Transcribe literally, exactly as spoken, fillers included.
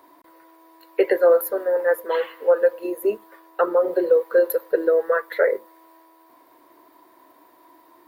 It is also known as Mount Wologisi among the locals of the Loma tribe.